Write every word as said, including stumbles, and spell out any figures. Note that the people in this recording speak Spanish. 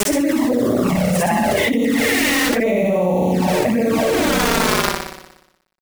pero, pero